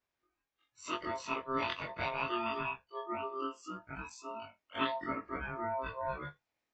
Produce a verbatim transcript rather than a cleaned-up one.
Se conservó el campanario del antiguo iglesia para ser reincorporado a la nueva.